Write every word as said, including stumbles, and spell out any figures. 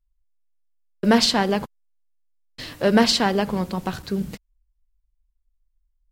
Mashallah, euh, Mashallah qu'on entend partout.